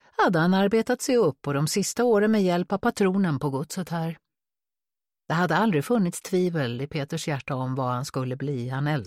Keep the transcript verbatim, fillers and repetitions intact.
hade han arbetat sig upp och de sista åren med hjälp av patronen på godset här. Det hade aldrig funnits tvivel i Peters hjärta om vad han skulle bli. Han älskade